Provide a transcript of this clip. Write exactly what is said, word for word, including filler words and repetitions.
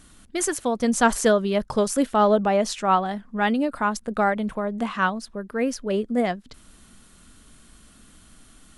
Missus Fulton saw Sylvia, closely followed by Estralla, running across the garden toward the house where Grace Waite lived.